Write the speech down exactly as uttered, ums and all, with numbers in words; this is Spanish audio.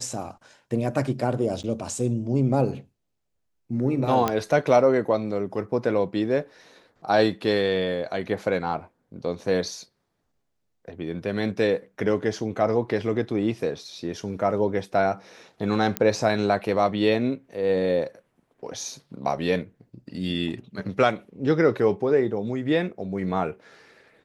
tenía taquicardias, lo pasé muy mal, muy No, mal. está claro que cuando el cuerpo te lo pide hay que, hay que frenar. Entonces, evidentemente, creo que es un cargo que es lo que tú dices. Si es un cargo que está en una empresa en la que va bien, eh, pues va bien. Y en plan, yo creo que o puede ir o muy bien o muy mal.